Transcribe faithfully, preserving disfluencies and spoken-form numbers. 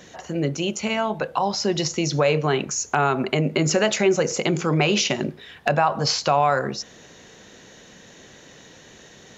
in the detail, but also just these wavelengths. Um, and, and so that translates to information about the stars.